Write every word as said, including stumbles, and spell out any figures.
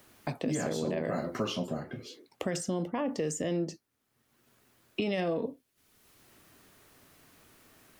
practice yeah, or so whatever. Pra- personal practice. Personal practice. And, you know,